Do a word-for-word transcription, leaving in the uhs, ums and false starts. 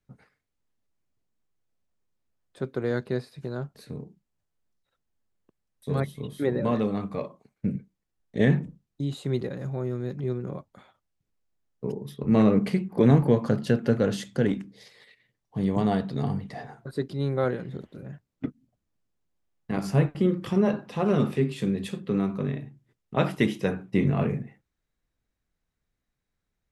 ちょっとレアケース的な。そう。そまあ、いいうそうそう。趣味だよまあでね。もなんか、うん、えいい趣味だよね、本読め、読むのは。そうそう。まあ結構何個か買っちゃったからしっかりまあ言わないとな、みたいな。責任があるよね、ちょっとね。いや最近かな、ただのフィクションでちょっとなんかね、飽きてきたっていうのあるよね。